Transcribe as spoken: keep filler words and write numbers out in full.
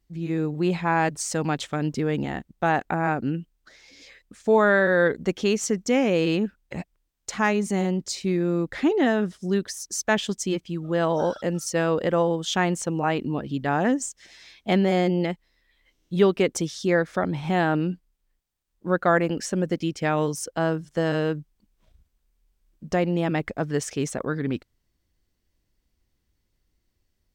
view, we had so much fun doing it. But um, for the case today, ties into kind of Luke's specialty, if you will. And so it'll shine some light in what he does. And then you'll get to hear from him regarding some of the details of the dynamic of this case that we're going to be